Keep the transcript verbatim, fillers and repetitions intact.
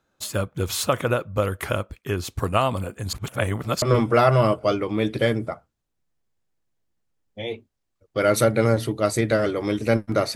The Suck It Up Buttercup is predominant in Spain. En plano para el dos mil treinta. Hey. Esperanza de tener su casita en el dos mil treinta.